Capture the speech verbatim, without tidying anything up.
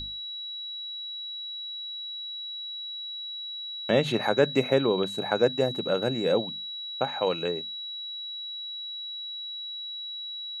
ماشي، الحاجات دي حلوة بس الحاجات دي هتبقى غالية قوي، صح ولا ايه؟